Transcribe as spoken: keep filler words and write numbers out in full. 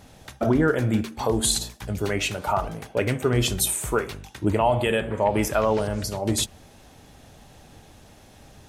We are in the post-information economy. Like, information's free. We can all get it with all these L L Ms and all these